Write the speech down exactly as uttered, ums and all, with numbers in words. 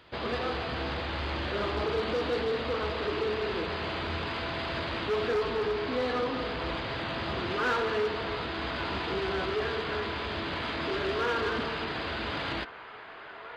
Pero por eso te dijo las pequeñas, porque lo conocieron su madre, su alianza, su hermana,